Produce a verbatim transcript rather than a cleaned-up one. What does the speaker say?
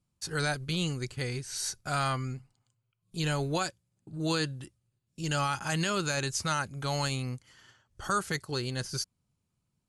or that being the case, um, you know, what would, you know, I, I know that it's not going perfectly necessarily